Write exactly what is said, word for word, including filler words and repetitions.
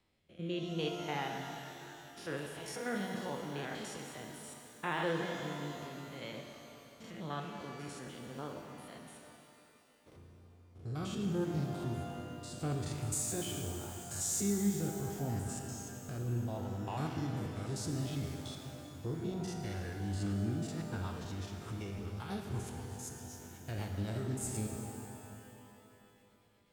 Mediate and sort of experimental narrative sense, rather than in the technological research and development sense. Machine learning includes trying to conceptualize a series of performances that would involve a large group of medicine engineers working together using new technologies to create live performances that have never been seen.